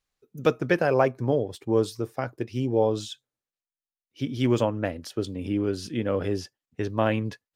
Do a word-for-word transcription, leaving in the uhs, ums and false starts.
but the bit I liked most was the fact that he was he he was on meds, wasn't he? He was, you know, his his mind